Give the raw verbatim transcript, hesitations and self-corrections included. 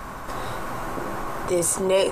This next